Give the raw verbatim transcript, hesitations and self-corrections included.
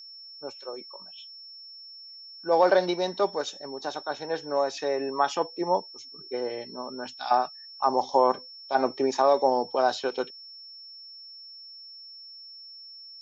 nuestro e-commerce. Luego el rendimiento, pues en muchas ocasiones no es el más óptimo, pues porque no, no está a lo mejor tan optimizado como pueda ser otro tipo.